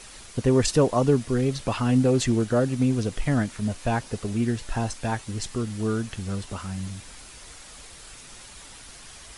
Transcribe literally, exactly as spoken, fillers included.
But there were still other braves behind those who regarded me was apparent from the fact that the leaders passed back whispered word to those behind them.